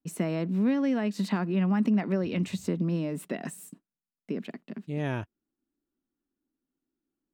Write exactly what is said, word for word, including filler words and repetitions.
say, I'd really like to talk, you know, one thing that really interested me is this, the objective. Yeah.